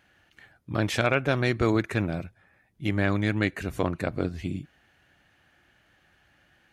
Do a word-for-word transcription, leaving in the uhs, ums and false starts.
Mae'n siarad am ei bywyd cynnar i mewn i'r meicroffon gafodd hi.